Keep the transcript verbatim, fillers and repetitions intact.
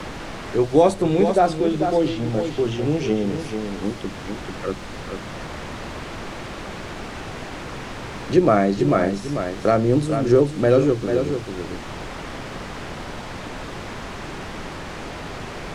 Eu gosto muito gosto das coisas do Kojima, mas Kojima é um gênio. Muito, muito. Demais, demais, demais. Pra mim, um dos pra jogos, melhor jogo, melhor jogo.